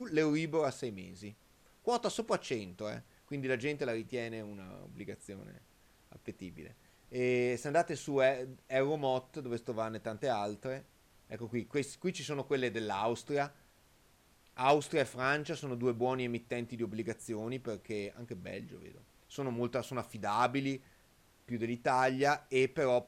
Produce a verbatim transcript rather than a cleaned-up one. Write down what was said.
l'Euribor a sei mesi. Quota sopra cento, eh. Quindi la gente la ritiene un'obbligazione appetibile. E se andate su Euromot, dove sto vanno tante altre, ecco qui, questi, qui ci sono quelle dell'Austria. Austria e Francia sono due buoni emittenti di obbligazioni, perché anche Belgio vedo sono molto sono affidabili, più dell'Italia, e però